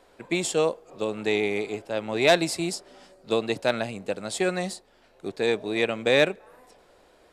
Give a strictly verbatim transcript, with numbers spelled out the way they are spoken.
El piso donde está hemodiálisis, donde están las internaciones, que ustedes pudieron ver.